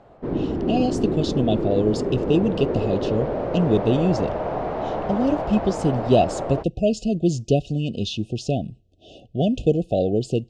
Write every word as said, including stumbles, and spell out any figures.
I asked the question to my followers if they would get the high chair and would they use it. A lot of people said yes, but the price tag was definitely an issue for some. One Twitter follower said